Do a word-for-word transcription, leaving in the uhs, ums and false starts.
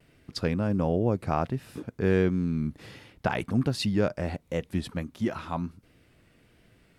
træner i Norge og Cardiff. Øhm, der er ikke nogen, der siger, at, at hvis man giver ham